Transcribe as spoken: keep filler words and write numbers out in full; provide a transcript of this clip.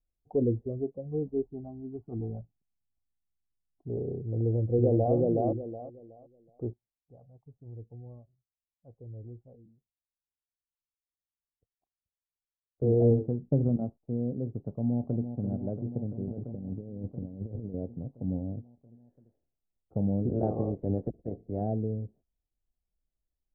colección que tengo es de Cien años de soledad, que me los han regalado, regalado, pues ya me acostumbré como a, a tenerlos ahí. Sí, hay muchas personas que les gusta como coleccionar las diferentes versiones de Cien años de soledad, ¿no? Como, como las ediciones especiales.